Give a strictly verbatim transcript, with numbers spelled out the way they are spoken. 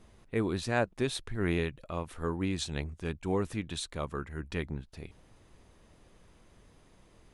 It was at this period of her reasoning that Dorothy discovered her dignity.